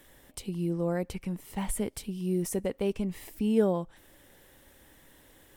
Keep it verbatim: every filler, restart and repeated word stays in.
to you, Lord, to confess it to you so that they can feel